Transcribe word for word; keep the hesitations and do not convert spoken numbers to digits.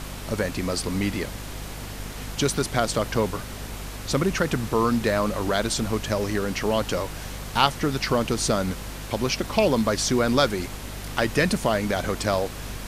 of anti-Muslim media. Just this past October, somebody tried to burn down a Radisson hotel here in Toronto after the Toronto Sun published a column by Sue Ann Levy identifying that hotel